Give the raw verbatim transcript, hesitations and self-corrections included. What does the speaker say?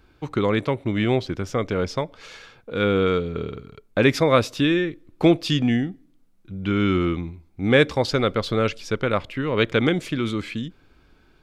Je trouve que dans les temps que nous vivons, c'est assez intéressant. Euh, Alexandre Astier continue de mettre en scène un personnage qui s'appelle Arthur avec la même philosophie